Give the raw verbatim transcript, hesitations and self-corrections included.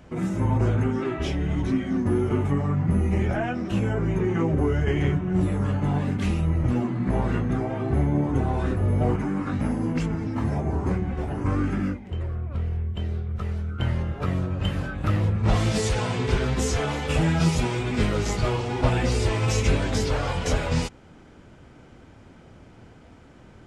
From energy deliver me and carry me away. Here in my kingdom, I am your Lord. I order you to cower and pray. My silence and candy as the lightning strikes down.